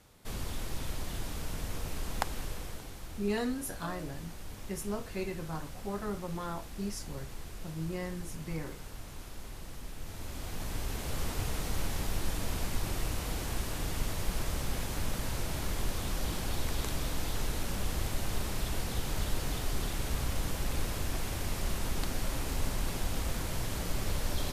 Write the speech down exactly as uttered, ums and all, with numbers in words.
Yun's Island is located about a quarter of a mile eastward of Yun's Berry.